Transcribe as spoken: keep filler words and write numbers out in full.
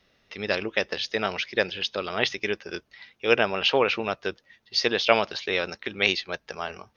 midagi lugeda, sest enamus kirjandusest olla naiste kirjutatud ja õrnemale soole suunatud, siis sellest raamatust leiavad nad küll mehise mõttemaailma.